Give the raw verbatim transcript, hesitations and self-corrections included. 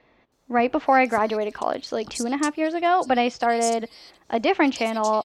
right before I graduated college, so like two and a half years ago, but I started a different channel